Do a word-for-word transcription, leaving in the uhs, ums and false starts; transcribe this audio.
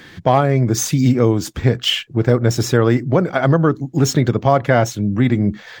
buying the C E O's pitch without necessarily one. I remember listening to the podcast and reading